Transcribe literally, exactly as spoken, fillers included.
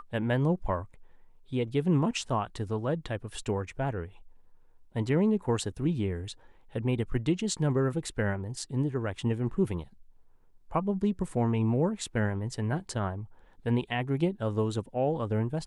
At Menlo Park, he had given much thought to the lead type of storage battery, and during the course of three years had made a prodigious number of experiments in the direction of improving it, probably performing more experiments in that time than the aggregate of those of all other investigators.